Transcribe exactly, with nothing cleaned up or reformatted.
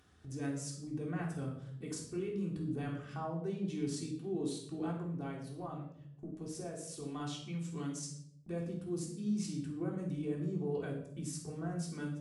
dance with the matter, explaining to them how dangerous it was to aggrandize one who possessed so much influence, that it was easy to remedy an evil at his commencement,